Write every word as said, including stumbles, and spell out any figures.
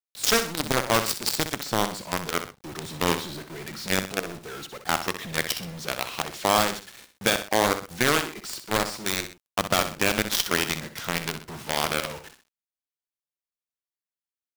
Certainly there are specific songs on there. Boodles and O's is a great example. There's what Afro Connections at a High Five that are very expressly about demonstrating a kind of bravado